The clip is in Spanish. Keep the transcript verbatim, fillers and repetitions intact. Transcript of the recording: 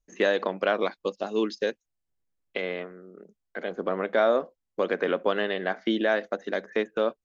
necesidad de comprar las cosas dulces eh, en el supermercado, porque te lo ponen en la fila de fácil acceso